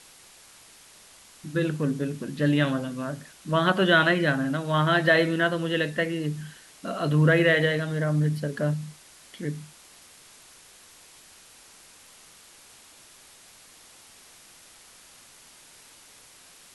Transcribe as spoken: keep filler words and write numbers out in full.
बिल्कुल बिल्कुल, जलियांवाला बाग वहां तो जाना ही जाना है ना, वहां जाए बिना तो मुझे लगता है कि अधूरा ही रह जाएगा मेरा अमृतसर का ट्रिप।